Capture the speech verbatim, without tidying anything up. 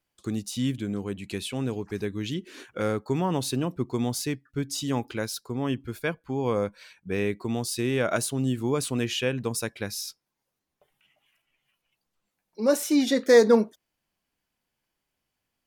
cognitive, de neuroéducation, neuropédagogie. Heu, comment un enseignant peut commencer petit en classe? Comment il peut faire pour, heu, beh, commencer à son niveau, à son échelle dans sa classe? Moi, si j'étais donc